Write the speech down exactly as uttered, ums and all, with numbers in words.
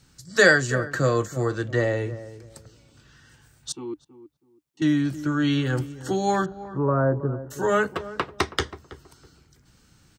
There's your code for the day. So, two, three, and four, slide to the front.